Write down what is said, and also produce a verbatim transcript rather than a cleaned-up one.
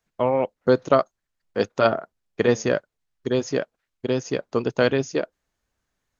Oh, Petra, está Grecia, Grecia, Grecia. ¿Dónde está Grecia?